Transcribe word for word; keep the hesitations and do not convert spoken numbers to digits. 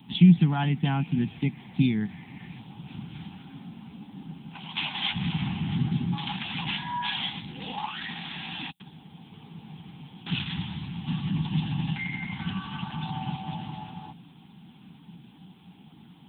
Choose to ride it down to the sixth tier.